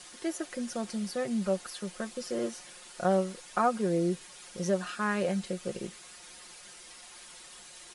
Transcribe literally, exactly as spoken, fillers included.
The practice of consulting certain books for purposes of augury is of high antiquity.